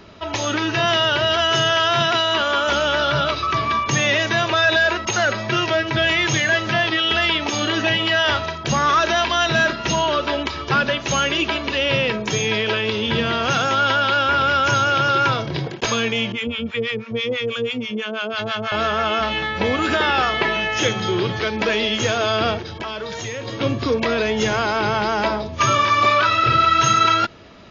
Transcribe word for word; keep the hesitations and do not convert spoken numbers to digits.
முருகா செந்தூர் கந்தையா அருள் சேர்க்கும் குமரையா.